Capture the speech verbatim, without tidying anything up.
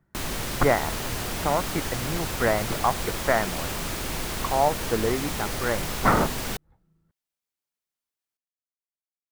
Jack started a new branch of the family, called the Levita branch.